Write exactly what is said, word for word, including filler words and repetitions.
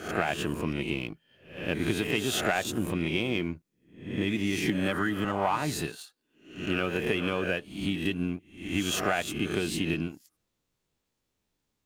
scratch him from the game. And because if they just scratched him from the game, maybe the issue never even arises. You know, that they know that he didn't, he was scratched because he didn't